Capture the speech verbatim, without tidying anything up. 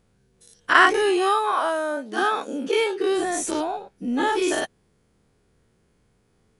accueillant euh, dans quelques instants Nafisa.